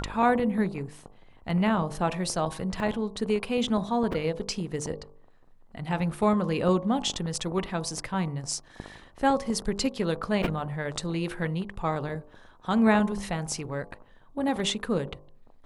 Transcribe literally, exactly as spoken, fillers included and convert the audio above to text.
worked hard in her youth, and now thought herself entitled to the occasional holiday of a tea visit, and having formerly owed much to Mister Woodhouse's kindness, felt his particular claim on her to leave her neat parlour, hung round with fancy work, whenever she could,